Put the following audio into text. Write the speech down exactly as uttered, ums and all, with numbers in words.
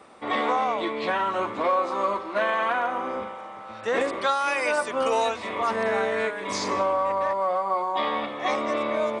You count a puzzle now. This guy is the cause.